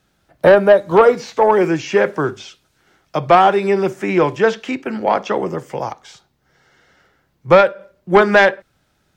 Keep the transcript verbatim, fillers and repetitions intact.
And that great story of the shepherds abiding in the field, just keeping watch over their flocks. But when that